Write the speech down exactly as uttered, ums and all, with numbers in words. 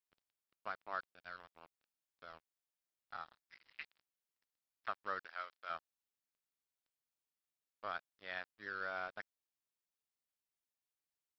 by parts and everyone loves it. So, uh, tough road to hoe, so. But, yeah, if you're, uh,